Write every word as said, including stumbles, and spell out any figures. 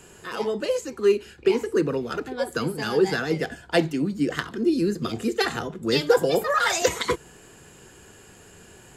Uh, well, basically, basically, yes. what a lot of people don't know is that I do, I do you happen to use monkeys yes. to help with it the whole process.